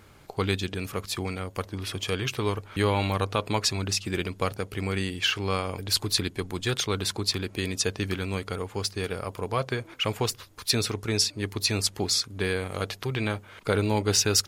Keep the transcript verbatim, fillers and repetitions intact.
colegii din fracțiunea Partidului Socialiștilor. Eu am arătat maximă deschidere din partea primăriei și la discuțiile pe buget și la discuțiile pe inițiativele noi care au fost ieri aprobate și am fost puțin surprins, e puțin spus, de atitudinea care nu o găsesc